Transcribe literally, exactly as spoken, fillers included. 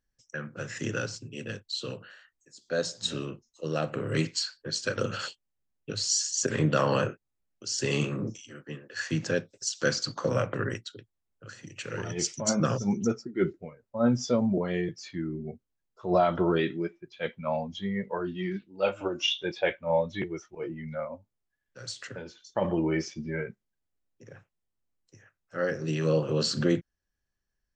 empathy that's needed. So it's best to collaborate instead of just sitting down and saying you've been defeated. It's best to collaborate with the future. Right. It's, Find it's some, that's a good point. Find some way to collaborate with the technology, or you leverage the technology with what you know. That's true. There's probably ways to do it. Yeah. Yeah. All right, Lee. Well, it was great